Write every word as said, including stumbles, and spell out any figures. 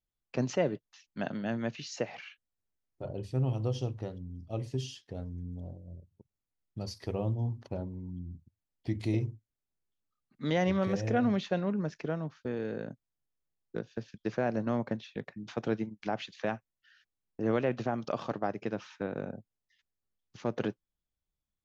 كان ثابت. ما, ما, ما فيش سحر. في ألفين وحداشر كان ألفش، كان ماسكيرانو، كان بيكي. يعني ما ماسكيرانو، بيكي مش هنقول ماسكيرانو في في, في الدفاع، لان هو ما كانش كان الفتره دي ما بيلعبش دفاع. هو لعب دفاع متاخر بعد كده في فتره